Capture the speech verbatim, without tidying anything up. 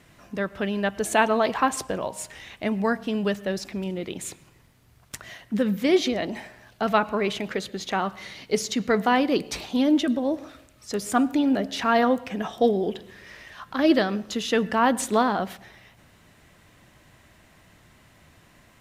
They're putting up the satellite hospitals and working with those communities. The vision of Operation Christmas Child is to provide a tangible, so something the child can hold, item to show God's love